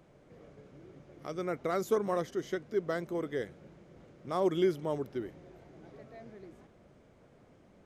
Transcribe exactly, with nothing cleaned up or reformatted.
ಅದನ್ನು ಟ್ರಾನ್ಸ್ಫರ್ ಮಾಡೋಷ್ಟು ಶಕ್ತಿ ಬ್ಯಾಂಕ್ ಅವ್ರಿಗೆ ನಾವು ರಿಲೀಸ್ ಮಾಡಿಬಿಡ್ತೀವಿ.